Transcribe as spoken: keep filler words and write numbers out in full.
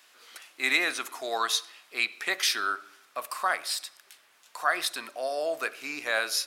It is, of course, a picture of Christ. Christ and all that he has